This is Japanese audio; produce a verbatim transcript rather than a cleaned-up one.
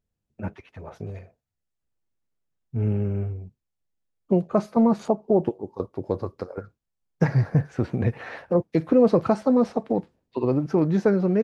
なってきてますね。うーん。でもカスタマーサポートとかとかだったから、そうですね。あの、え、車、そのカスタマーサポートとかで、そう、実際にそのメ